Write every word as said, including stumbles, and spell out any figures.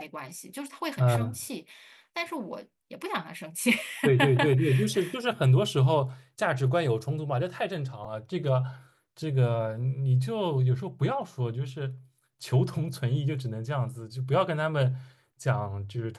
没关系，就是他会很生气，但是我也不想他生气。对对对对，就是就是很多时候价值观有冲突嘛，这太正常了。这个这个你就有时候不要说，就是求同存异，就只能这样子，就不要跟他们讲，就是